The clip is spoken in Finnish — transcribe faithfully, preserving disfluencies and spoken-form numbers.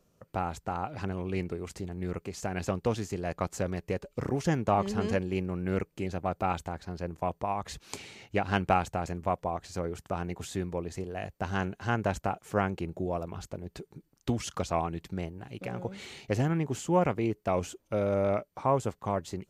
päästää, hänellä on lintu just siinä nyrkissään, ja se on tosi silleen, katsoja miettii, että rusentaako mm-hmm. hän sen linnun nyrkkiinsä vai päästääkö hän sen vapaaksi. Ja hän päästää sen vapaaksi, se on just vähän niin kuin symboli sille, että hän, hän tästä Frankin kuolemasta nyt, tuska saa nyt mennä ikään kuin. Mm. Ja sehän on niin kuin suora viittaus uh, House of Cardsin